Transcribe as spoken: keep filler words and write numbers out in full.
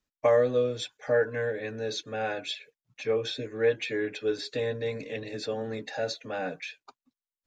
Barlow's partner in this match, Joseph Richards, was standing in his only Test match.